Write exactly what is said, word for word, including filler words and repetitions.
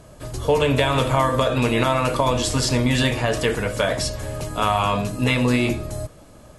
Holding down the power button when you're not on a call and just listening to music has different effects. Um, namely,